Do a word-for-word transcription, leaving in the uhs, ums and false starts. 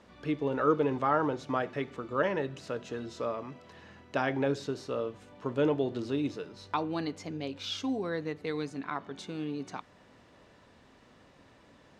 people in urban environments might take for granted, such as um, diagnosis of preventable diseases. I wanted to make sure that there was an opportunity to